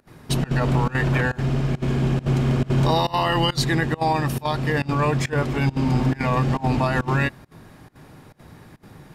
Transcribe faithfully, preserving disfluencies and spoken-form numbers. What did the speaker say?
Let's pick up a rig there. Oh, I was gonna go on a fucking road trip and, you know, going by a rig.